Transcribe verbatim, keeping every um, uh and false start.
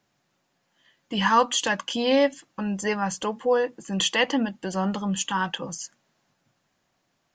Die Hauptstadt Kiew und Sewastopol sind Städte mit besonderem Status.